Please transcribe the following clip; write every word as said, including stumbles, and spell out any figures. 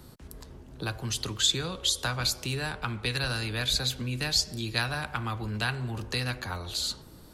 La construcció està bastida amb pedra de diverses mides lligada amb abundant morter de calç.